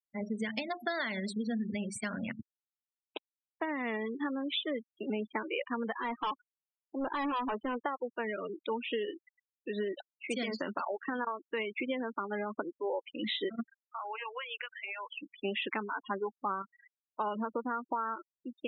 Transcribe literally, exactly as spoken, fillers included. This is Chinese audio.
还是这样？哎，那芬兰人是不是很内向呀？芬兰人他们是挺内向的，他们的爱好，他们的爱好好像大部分人都是就是去健身房。我看到对去健身房的人很多，平时啊、呃，我有问一个朋友是平时干嘛，他就花，呃，他说他花一天